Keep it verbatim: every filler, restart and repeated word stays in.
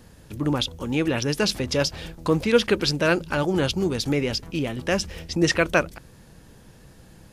brumas o nieblas de estas fechas, con cielos que presentarán algunas nubes medias y altas, sin descartar